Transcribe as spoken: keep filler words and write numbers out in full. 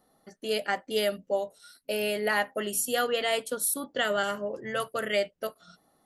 a tiempo, eh, la policía hubiera hecho su trabajo, lo correcto,